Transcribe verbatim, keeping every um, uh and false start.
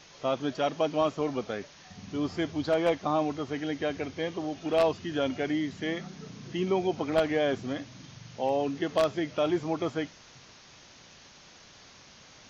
साथ में चार पांच वहाँ से और बताए। तो उससे पूछा गया कहाँ मोटरसाइकिलें क्या करते हैं, तो वो पूरा उसकी जानकारी से तीन लोगों को पकड़ा गया है इसमें, और उनके पास इकतालीस मोटरसाइकिल